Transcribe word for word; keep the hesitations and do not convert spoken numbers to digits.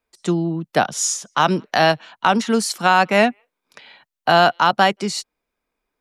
du das? An, äh, Anschlussfrage. Äh, arbeitest